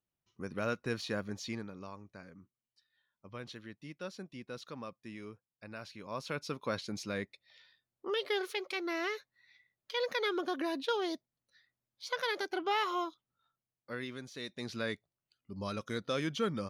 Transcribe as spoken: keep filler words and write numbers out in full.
with relatives you haven't seen in a long time. A bunch of your titas and titas come up to you and ask you all sorts of questions like, May girlfriend ka na? Kailan ka na mag-graduate? Saan ka natatrabaho? Or even say things like, Lumalaki na tayo dyan ah.